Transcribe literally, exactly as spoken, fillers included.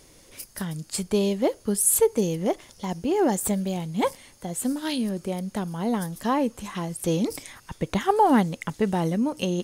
කංචදේව පුස්සදේව ලබිය වසඹ යන දසමහා යෝධයන් තමයි ලංකා ඉතිහාසයෙන් අපිට හමුවන්නේ. අපි බලමු ඒ